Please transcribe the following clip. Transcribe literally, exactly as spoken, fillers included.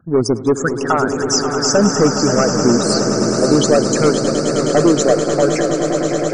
was of different kinds, some tasting like goose, others like turkey, others like partridge.